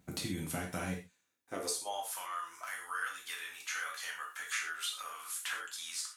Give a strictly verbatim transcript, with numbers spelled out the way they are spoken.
too. In fact, I have a small farm. I rarely get any trail camera pictures of turkeys.